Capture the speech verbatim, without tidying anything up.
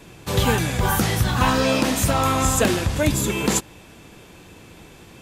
Killers, Halloween songs, celebrate super.